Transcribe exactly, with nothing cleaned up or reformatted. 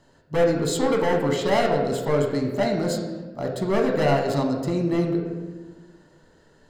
But he was sort of overshadowed as far as being famous by two other guys on the team named